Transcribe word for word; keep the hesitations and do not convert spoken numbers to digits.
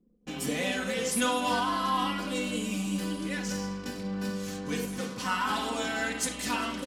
There is no army, yes, with the power to conquer.